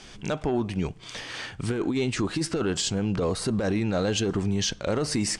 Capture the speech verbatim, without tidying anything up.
na południu. W ujęciu historycznym do Syberii należy również rosyjski